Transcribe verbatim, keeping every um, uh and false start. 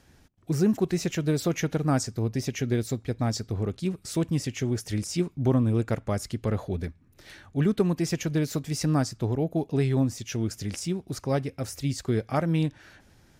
Узимку тисяча дев'ятсот чотирнадцятого — тисяча дев'ятсот п'ятнадцятого років сотні січових стрільців боронили карпатські переходи. У лютому тисяча дев'ятсот вісімнадцятого року легіон січових стрільців у складі австрійської армії